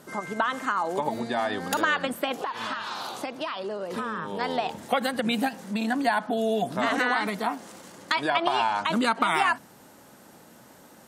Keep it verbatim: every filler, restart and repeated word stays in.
ของที่บ้านเขาก็ของคุณยายอยู่ก็มาเป็นเซตแบบผักเซตใหญ่เลยนั่นแหละเพราะฉะนั้นจะมีทั้งมีน้ำยาปูเขาเรียกว่าอะไรจ๊ะน้ำยาป่าน้ำยาป่า